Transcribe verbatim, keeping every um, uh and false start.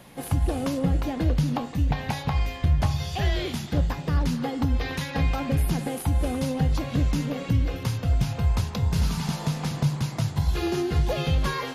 Si kau aja hati-hati, eh kau tak tahu malu. Tanpa basa-basi kau aja hati-hati.